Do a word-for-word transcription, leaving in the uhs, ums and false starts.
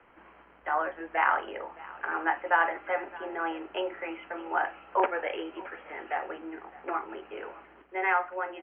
dollars in value. Um, that's about a seventeen million dollars increase from what over the eighty percent that we normally do. Then I also want you